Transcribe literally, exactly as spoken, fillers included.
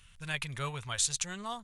Then I can go with my sister-in-law?